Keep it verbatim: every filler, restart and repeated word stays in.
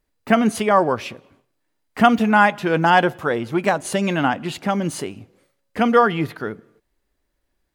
Come and see our worship. Come tonight to a night of praise. We got singing tonight. Just come and see. Come to our youth group.